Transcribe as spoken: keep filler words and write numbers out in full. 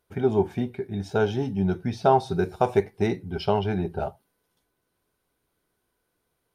Philosophique, il s'agit d'une puissance d'être affecté, de changer d'état.